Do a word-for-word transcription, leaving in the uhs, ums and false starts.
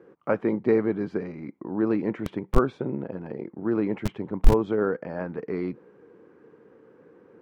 I think David is a really interesting person and a really interesting composer and a